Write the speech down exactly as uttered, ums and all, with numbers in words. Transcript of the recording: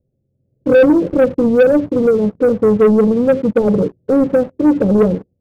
Remy recibió las primeras clases de violín de su padre, un sastre italiano.